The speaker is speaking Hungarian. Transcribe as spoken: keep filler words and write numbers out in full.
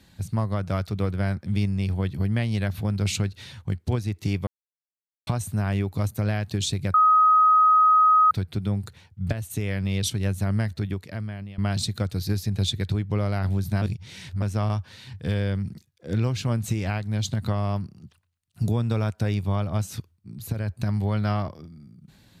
ezt magaddal tudod vinni, hogy, hogy mennyire fontos, hogy, hogy pozitívan használjuk azt a lehetőséget, hogy tudunk beszélni, és hogy ezzel meg tudjuk emelni a másikat, az őszinteséget újból aláhúzni. Az a ö, Losonczy Ágnesnek a gondolataival azt szerettem volna